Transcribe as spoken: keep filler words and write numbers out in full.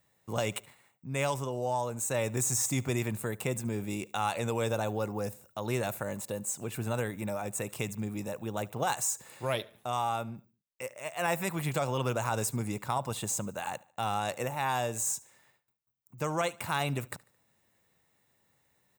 like nail to the wall and say this is stupid even for a kids movie uh, in the way that I would with Alita, for instance, which was another, you know, I'd say kids movie that we liked less. Right. Um, and I think we should talk a little bit about how this movie accomplishes some of that. Uh, it has the right kind of